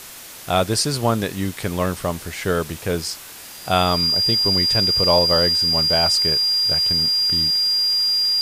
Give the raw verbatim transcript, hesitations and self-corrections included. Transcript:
Uh, this is one that you can learn from for sure, because um, I think when we tend to put all of our eggs in one basket, that can be